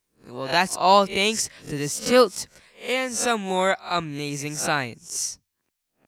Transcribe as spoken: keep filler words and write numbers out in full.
Well, that's all thanks to this tilt and some more amazing science.